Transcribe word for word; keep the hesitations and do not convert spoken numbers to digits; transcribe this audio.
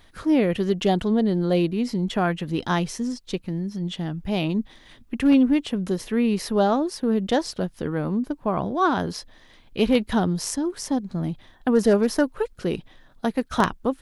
clear to the gentlemen and ladies in charge of the ices, chickens, and champagne, between which of the three swells who had just left the room the quarrel was. It had come so suddenly, and was over so quickly, like a clap of